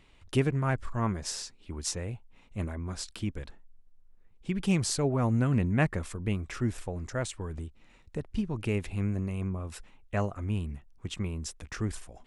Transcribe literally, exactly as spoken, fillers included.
"Given my promise," he would say, "and I must keep it." He became so well known in Mecca for being truthful and trustworthy that people gave him the name of El Amin, which means the truthful.